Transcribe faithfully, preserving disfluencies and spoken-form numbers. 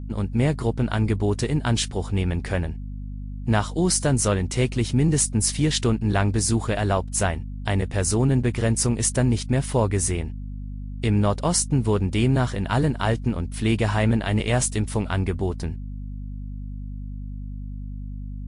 und mehr Gruppenangebote in Anspruch nehmen können. Nach Ostern sollen täglich mindestens vier Stunden lang Besuche erlaubt sein, eine Personenbegrenzung ist dann nicht mehr vorgesehen. Im Nordosten wurden demnach in allen Alten- und Pflegeheimen eine Erstimpfung angeboten.